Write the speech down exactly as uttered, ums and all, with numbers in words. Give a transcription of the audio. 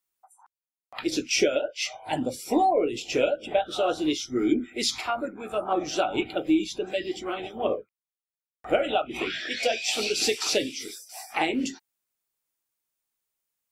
It's a church, and the floor of this church, about the size of this room, is covered with a mosaic of the Eastern Mediterranean world. Very lovely thing. It dates from the sixth century. And